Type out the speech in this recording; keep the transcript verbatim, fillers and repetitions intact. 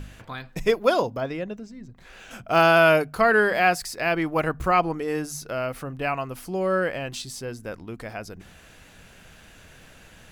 Plan. It will by the end of the season. Uh, Carter asks Abby what her problem is uh, from down on the floor, and she says that Luka has a